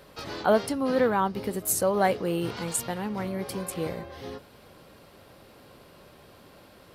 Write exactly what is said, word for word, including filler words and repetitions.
I love to move it around because it's so lightweight, and I spend my morning routines here.